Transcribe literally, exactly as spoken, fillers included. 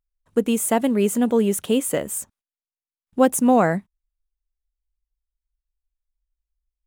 with these seven reasonable use cases. What's more,